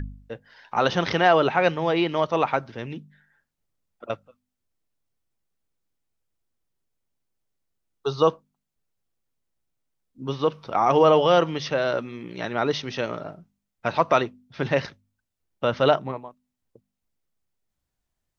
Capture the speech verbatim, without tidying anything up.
علشان خناقه ولا حاجه، ان هو ايه، ان هو يطلع حد، فاهمني؟ ف- بالظبط. بالظبط، هو لو غير مش ه... يعني معلش مش ه... هتحط عليه في الاخر. ف... فلا ما... ما...